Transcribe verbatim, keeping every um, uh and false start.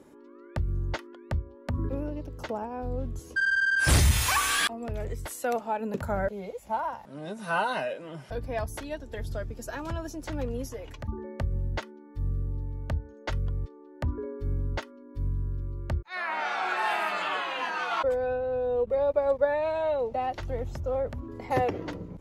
Ooh, look at the clouds. Oh my god, it's so hot in the car. It is hot. It's hot. Okay, I'll see you at the thrift store because I want to listen to my music. Bro, bro, bro, bro. That thrift store had